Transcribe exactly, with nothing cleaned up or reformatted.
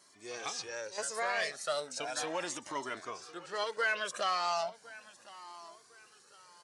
Yes, yes. That's, That's right. right. So, so, so what is the program called? The program is called